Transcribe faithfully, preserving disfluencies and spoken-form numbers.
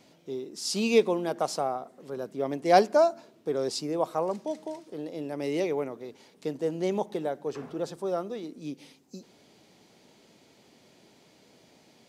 eh, sigue con una tasa relativamente alta, pero decide bajarla un poco en, en la medida que, bueno, que, que entendemos que la coyuntura se fue dando y, y, y